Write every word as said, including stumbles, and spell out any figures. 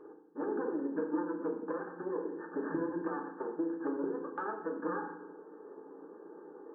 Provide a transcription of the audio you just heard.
We believe that one of the best ways to share the gospel is to live out the gospel